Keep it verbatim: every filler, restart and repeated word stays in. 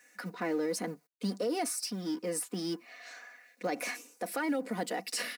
compilers, and the A S T is the like the final project